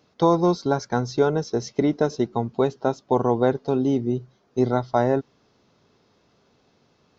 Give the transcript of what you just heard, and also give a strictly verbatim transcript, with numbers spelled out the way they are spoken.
Todos las canciones escritas y compuestas por Roberto Livi y Rafael Montes.